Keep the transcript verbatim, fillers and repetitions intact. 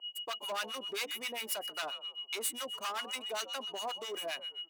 ਭਗਵਾਨ ਨੂੰ ਦੇਖ ਵੀ ਨਹੀਂ ਸਕਦਾ। ਇਸ ਨੂੰ ਖਾਣ ਦੀ ਗੱਲ ਤਾਂ ਬਹੁਤ ਦੂਰ ਹੈ।